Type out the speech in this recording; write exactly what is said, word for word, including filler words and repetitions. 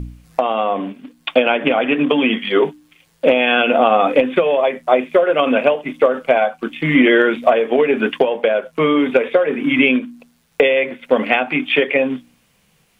Um, and I, you know, I didn't believe you. And uh, and so I, I started on the Healthy Start Pack for two years. I avoided the twelve bad foods. I started eating eggs from Happy Chickens.